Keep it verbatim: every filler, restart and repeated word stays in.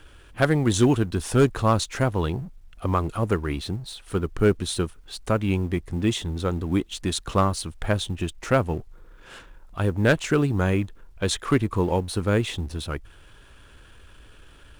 Having resorted to third-class travelling, among other reasons, for the purpose of studying the conditions under which this class of passengers travel, I have naturally made as critical observations as I